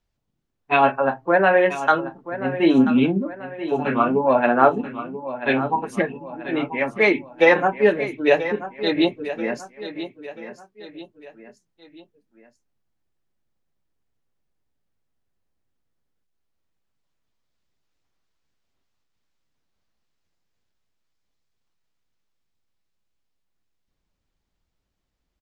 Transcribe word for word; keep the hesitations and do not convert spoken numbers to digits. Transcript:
A, a la escuela ves algo diferente y lindo, como algo agradable, pero como si algo te dije, ok, qué rápido que estudiaste, qué bien que estudiaste, qué bien que estudiaste, qué bien que estudiaste, qué bien que estudiaste.